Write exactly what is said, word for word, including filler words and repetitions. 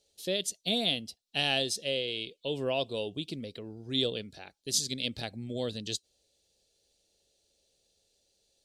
fits, and as a overall goal, we can make a real impact. This is going to impact more than just